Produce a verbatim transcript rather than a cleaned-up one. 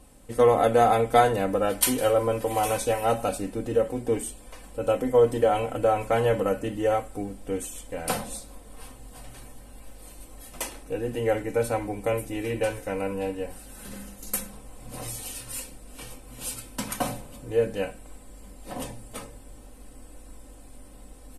Kalau ada angkanya berarti elemen pemanas yang atas itu tidak putus, tetapi kalau tidak ada angkanya berarti dia putus, guys. Jadi tinggal kita sambungkan kiri dan kanannya aja. Lihat ya.